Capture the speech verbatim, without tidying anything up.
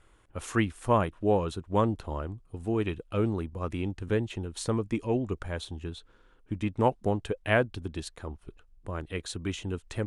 A free fight was, at one time, avoided only by the intervention of some of the older passengers who did not want to add to the discomfort by an exhibition of temper.